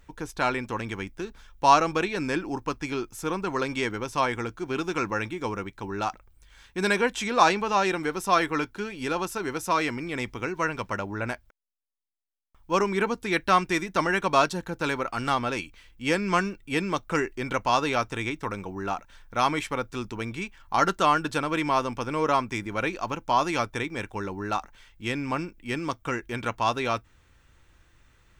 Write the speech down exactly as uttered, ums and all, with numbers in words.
மு க ஸ்டாலின் தொடங்கி வைத்து பாரம்பரிய நெல் உற்பத்தியில் சிறந்து விளங்கிய விவசாயிகளுக்கு விருதுகள் வழங்கி கௌரவிக்க உள்ளார். இந்த நிகழ்ச்சியில் ஐம்பதாயிரம் விவசாயிகளுக்கு இலவச விவசாய மின் இணைப்புகள் வழங்கப்பட உள்ளன. வரும் இருபத்தி எட்டாம் தேதி தமிழக பாஜக தலைவர் அண்ணாமலை என் மண் என் மக்கள் என்ற பாத யாத்திரையை தொடங்க உள்ளார். ராமேஸ்வரத்தில் துவங்கி அடுத்த ஆண்டு ஜனவரி மாதம் பதினோராம் தேதி வரை அவர் பாத யாத்திரை மேற்கொள்ள உள்ளார். என் மண் என் மக்கள் என்ற பாத யாத்திரை